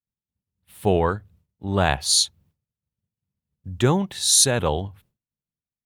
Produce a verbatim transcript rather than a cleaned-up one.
for less. Don't settle